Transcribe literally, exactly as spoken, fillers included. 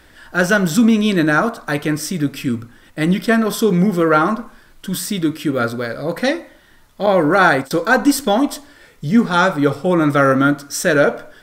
As I'm zooming in and out, I can see the cube. And you can also move around to see the cube as well, okay? All right, so at this point, you have your whole environment set up.